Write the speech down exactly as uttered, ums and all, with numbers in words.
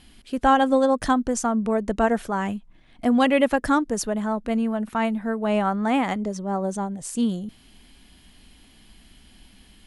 She thought of the little compass on board the Butterfly, and wondered if a compass would help anyone find her way on land as well as on the sea.